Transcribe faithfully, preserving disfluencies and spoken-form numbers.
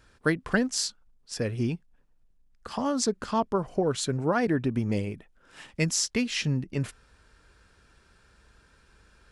"Great Prince," said he, "cause a copper horse and rider to be made, and stationed in